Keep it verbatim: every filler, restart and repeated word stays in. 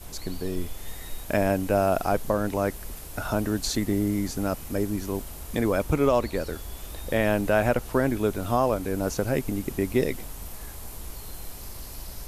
can be. And uh, I burned like a hundred C Ds, and I made these little, anyway, I put it all together. And I had a friend who lived in Holland, and I said, hey, can you get me a gig?